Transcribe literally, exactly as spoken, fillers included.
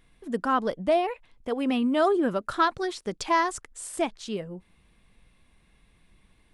the goblet there, that we may know you have accomplished the task set you.